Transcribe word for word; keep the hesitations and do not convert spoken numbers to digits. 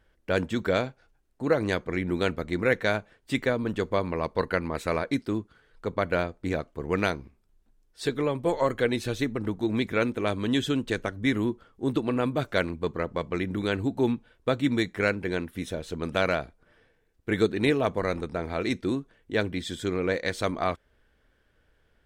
dan juga kurangnya perlindungan bagi mereka jika mencoba melaporkan masalah itu kepada pihak berwenang. Sekelompok organisasi pendukung migran telah menyusun cetak biru untuk menambahkan beberapa pelindungan hukum bagi migran dengan visa sementara. Berikut ini laporan tentang hal itu yang disusun oleh Esam Al.